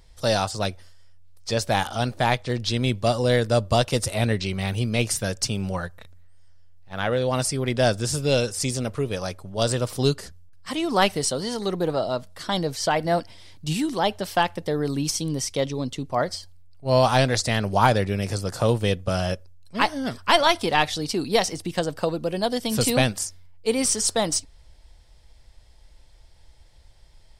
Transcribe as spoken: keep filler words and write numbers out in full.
playoffs is like just that unfactored Jimmy Butler, the buckets energy, man. He makes the team work. And I really want to see what he does. This is the season to prove it. Like, was it a fluke? How do you like this, though? This is a little bit of a, a kind of side note. Do you like the fact that they're releasing the schedule in two parts? Well, I understand why they're doing it because of the COVID, but... Yeah. I, I like it, actually, too. Yes, it's because of COVID, but another thing, suspense. too... Suspense. It is suspense.